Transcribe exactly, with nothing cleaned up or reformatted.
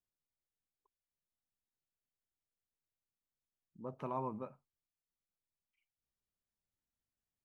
بطل عبط بقى.